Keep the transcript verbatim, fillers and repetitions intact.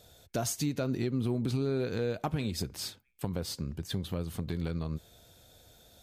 dass die dann eben so ein bisschen äh, abhängig sind vom Westen, beziehungsweise von den Ländern.